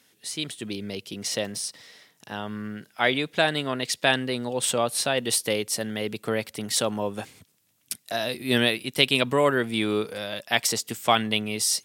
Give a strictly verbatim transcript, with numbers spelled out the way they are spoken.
seems to be making sense. Um, are you planning on expanding also outside the States and maybe correcting some of, uh, you know, taking a broader view, uh, access to funding is